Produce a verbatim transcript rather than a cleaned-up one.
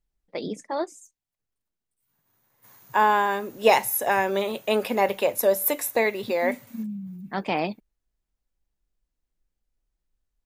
The East Coast? Um, yes, um, in, in Connecticut. So it's six thirty here. Okay.